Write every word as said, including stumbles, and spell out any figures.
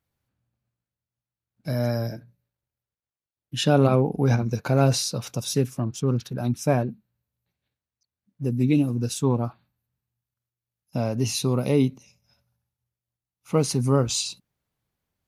Uh, inshallah, we have the class of tafsir from Surah Al-Anfal, the beginning of the surah. Uh, this is Surah eight, first verse.